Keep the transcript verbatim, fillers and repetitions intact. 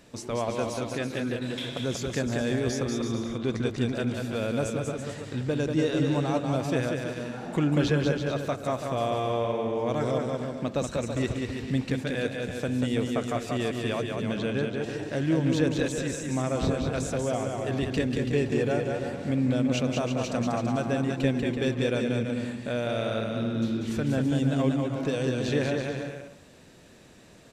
مستوى عدد السكان عدد سكانها يوصل حدود ثلاثين ألف نسمة. البلدية المنعدمة فيها كل مجالات الثقافة ورغم ما تسخر به من كفاءات فنية وثقافية في عدة مجالات. اليوم جاء تأسيس مهرجان السواعد اللي كان ببادرة من نشطاء المجتمع المدني، كان ببادرة من الفنانين أو المبدعين الجهة